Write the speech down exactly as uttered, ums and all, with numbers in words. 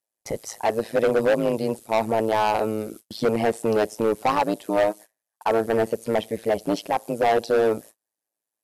Also für den Geworbenendienst braucht man ja ähm, hier in Hessen jetzt nur Fachabitur, aber wenn das jetzt zum Beispiel vielleicht nicht klappen sollte,